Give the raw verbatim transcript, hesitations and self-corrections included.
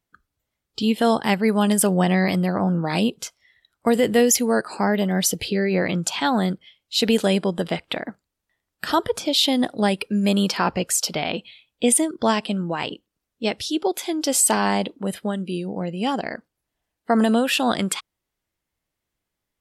Do you feel everyone is a winner in their own right, or that those who work hard and are superior in talent should be labeled the victor? Competition, like many topics today, isn't black and white, yet people tend to side with one view or the other. From an emotional intelligence